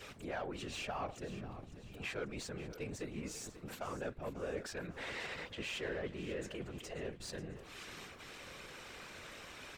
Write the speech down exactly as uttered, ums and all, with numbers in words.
yeah, we just shopped, and he showed me some things that he's found at Publix, and just shared ideas, gave him tips, and